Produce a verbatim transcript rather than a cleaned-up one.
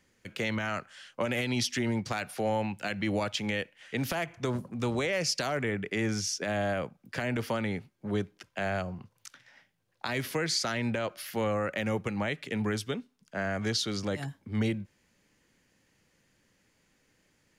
it came out on any streaming platform, I'd be watching it. In fact, the the way I started is uh, kind of funny. With um, I first signed up for an open mic in Brisbane. Uh, this was like yeah. mid